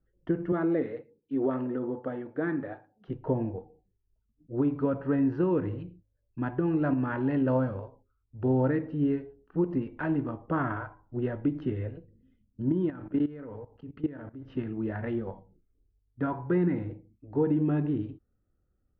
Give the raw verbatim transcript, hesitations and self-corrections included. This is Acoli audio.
tutwalle i wang lobo pa Uganda ki Congo. Wi got Rwenzori ma dong lamalle loyo bore tye futi alip apar wiye abicel, mia abiro ki pyera abicel wiye aryo. Dok bene godi magi